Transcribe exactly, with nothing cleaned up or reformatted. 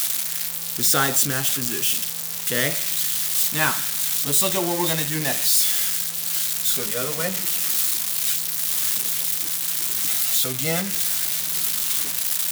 the side smash position. Okay? Now, let's look at what we're going to do next. Let's go the other way. So again,